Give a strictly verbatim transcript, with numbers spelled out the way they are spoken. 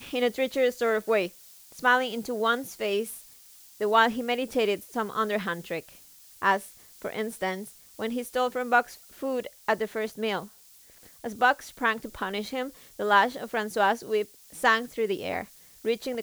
in a treacherous sort of way, smiling into one's face the while he meditated some underhand trick, as, for instance, when he stole from Buck's food at the first meal. As Buck sprang to punish him, the lash of Francois's whip sang through the air, reaching the